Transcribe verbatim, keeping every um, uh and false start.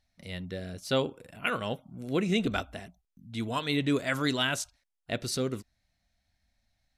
And uh, so, I don't know. What do you think about that? Do you want me to do every last episode of